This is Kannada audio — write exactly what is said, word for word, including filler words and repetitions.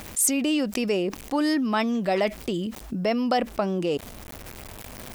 ಸಿಡಿಯುತಿವೆ ಪುಲ್ ಮಣ್ ಗಳಟ್ಟಿ ಬೆಂಬರ್ಪಂಗೆ